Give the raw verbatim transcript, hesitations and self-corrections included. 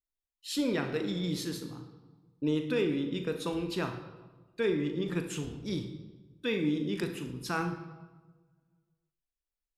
信仰的意义是什么？你对于一个宗教，对于一个主义，对于一个主张，